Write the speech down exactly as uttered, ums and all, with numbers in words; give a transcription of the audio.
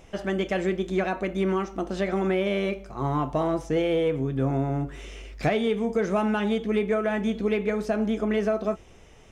La semaine des quatre jeudis qu'il y aura après dimanche, partagez grand, mais qu'en pensez-vous donc? Croyez-vous que je vais me marier tous les biens au lundi, tous les biens au samedi comme les autres?